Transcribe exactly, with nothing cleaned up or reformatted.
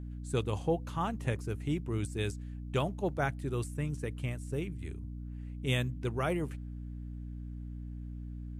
So the whole context of Hebrews is don't go back to those things that can't save you. And the writer of